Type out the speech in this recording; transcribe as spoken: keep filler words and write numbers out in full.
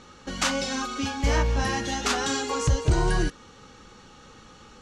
Kaya pinapadala mo sa